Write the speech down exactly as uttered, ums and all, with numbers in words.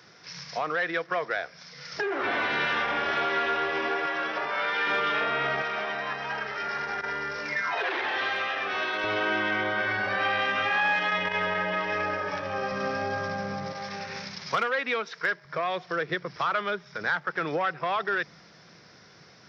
on radio programs. When a radio script calls for a hippopotamus, an African warthog, or a